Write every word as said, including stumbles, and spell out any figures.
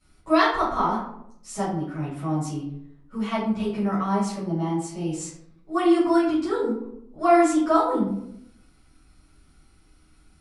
"Grandpapa!" suddenly cried Phronsie, who hadn't taken her eyes from the man's face. "What are you going to do? Where is he going?"